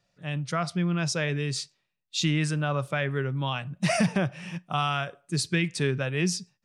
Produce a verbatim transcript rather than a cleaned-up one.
And trust me when I say this, she is another favorite of mine uh, to speak to, that is.